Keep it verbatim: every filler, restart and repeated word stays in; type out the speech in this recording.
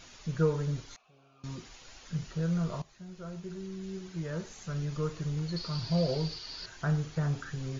going to internal options, I believe, yes, and you go to music on hold, and you can create